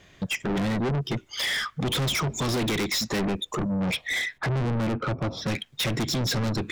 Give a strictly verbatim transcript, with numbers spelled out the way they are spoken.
çıkıyor. Yani diyorum ki bu tarz çok fazla gereksiz devlet kurumu var. Hani bunları kapatsak, içerideki insana da